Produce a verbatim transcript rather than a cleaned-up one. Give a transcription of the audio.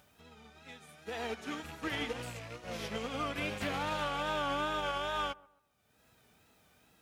Is there to free us? Should he die?